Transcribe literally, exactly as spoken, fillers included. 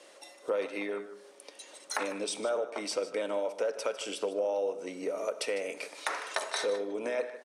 right here. And this metal piece I bent off, that touches the wall of the uh, tank. So when that